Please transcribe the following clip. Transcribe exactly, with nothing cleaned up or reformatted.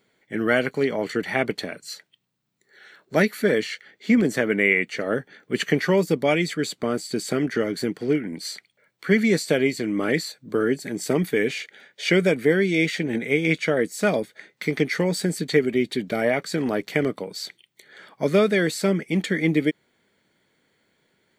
and radically altered habitats. Like fish, humans have an A H R, which controls the body's response to some drugs and pollutants. Previous studies in mice, birds, and some fish show that variation in A H R itself can control sensitivity to dioxin-like chemicals. Although there is some inter-individual